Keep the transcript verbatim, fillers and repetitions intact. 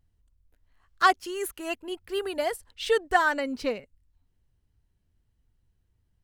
આ ચીઝકેકની ક્રીમીનેસ શુદ્ધ આનંદ છે.